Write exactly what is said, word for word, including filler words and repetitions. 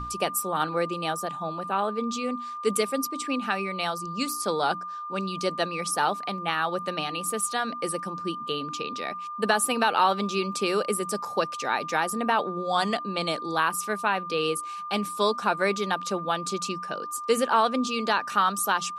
to get salon-worthy nails at home with Olive and June, the difference between how your nails used to look when you did them yourself and now with the Mani system is a complete game changer. The best thing about Olive and June too is it's a quick dry. Dries in about one minute, lasts for five days, and full coverage in up to one to two coats. Visit olive and june dot com slash